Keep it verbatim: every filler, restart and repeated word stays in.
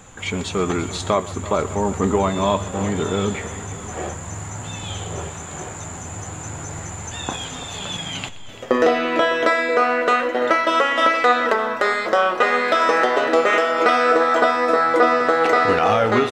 so that it stops the platform from going off on either edge. When I was